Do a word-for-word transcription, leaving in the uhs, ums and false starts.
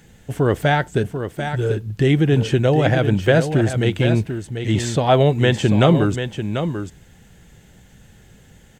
For a fact that for a fact that David and Chenoa have investors making a so I won't mention numbers mention numbers